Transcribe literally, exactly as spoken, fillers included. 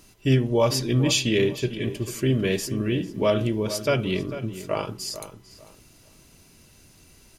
He was initiated into Freemasonry while he was studying in France.